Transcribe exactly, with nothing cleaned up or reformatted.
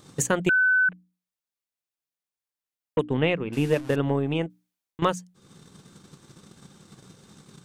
Santiago Tunero y líder del movimiento más